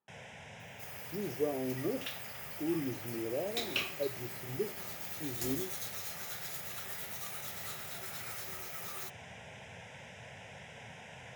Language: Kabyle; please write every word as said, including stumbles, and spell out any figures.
Yuba U Muḥ ur yezmir ara ad isellek Tiziri.